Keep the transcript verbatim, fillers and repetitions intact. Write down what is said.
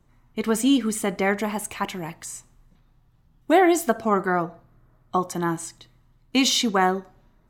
It was he who said Deirdre has cataracts. Where is the poor girl? Ultan asked. Is she well?